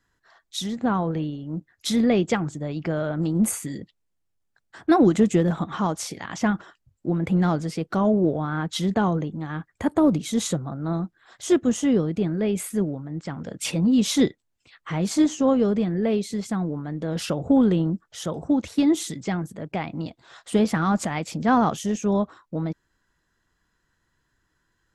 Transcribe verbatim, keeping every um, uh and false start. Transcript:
指导灵之类这样子的一个名词。那我就觉得很好奇啦，像我们听到的这些高我啊、指导灵啊，它到底是什么呢？是不是有一点类似我们讲的潜意识，还是说有点类似像我们的守护灵、守护天使这样子的概念？所以想要来请教老师说，我们